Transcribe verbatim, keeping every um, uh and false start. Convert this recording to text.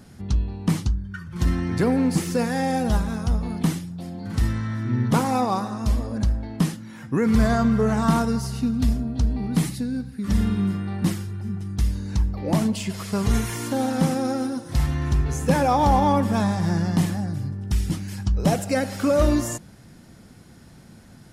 Don't sell out, bow out. Remember how this used to be. I want you closer. Is that all right? Let's get close.